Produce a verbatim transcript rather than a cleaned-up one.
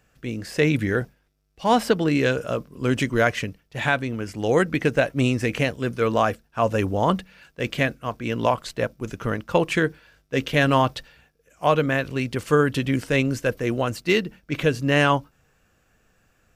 being Savior, possibly a, a allergic reaction to having him as Lord, because that means they can't live their life how they want. They can't not be in lockstep with the current culture. They cannot automatically defer to do things that they once did, because now